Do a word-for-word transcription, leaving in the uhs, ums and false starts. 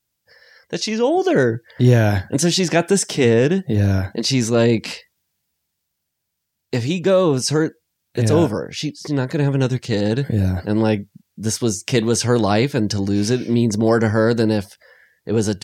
that she's older. Yeah. And so she's got this kid. Yeah. And she's like, if he goes, her, it's yeah. over. She's not going to have another kid. Yeah. And like, this was kid was her life, and to lose it means more to her than if it was a